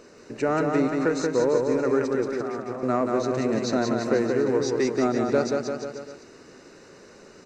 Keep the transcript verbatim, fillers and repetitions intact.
John B. Crispo of the University of Toronto, now visiting at Simon Fraser, will speak on industrial